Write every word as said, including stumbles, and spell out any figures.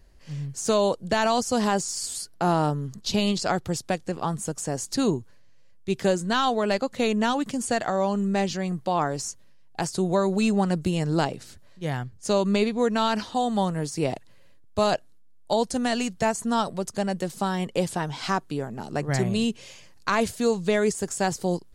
Mm-hmm. So that also has um, changed our perspective on success too, because now we're like, okay, now we can set our own measuring bars as to where we want to be in life. Yeah. So maybe we're not homeowners yet, but ultimately that's not what's going to define if I'm happy or not. Like right. to me, I feel very successful